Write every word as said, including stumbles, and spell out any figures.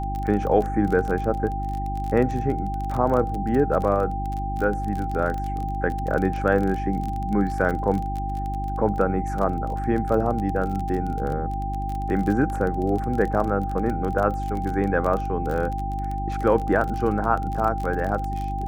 finde ich auch viel besser. Ich hatte Hähnchenschinken ein paar Mal probiert, aber das, wie du sagst, an den Schweineschinken, muss ich sagen, kommt, kommt da nichts ran. Auf jeden Fall haben die dann den, äh, den Besitzer gerufen, der kam dann von hinten und da hat sich schon gesehen, der war schon, äh, ich glaube, die hatten schon einen harten Tag, weil der hat sich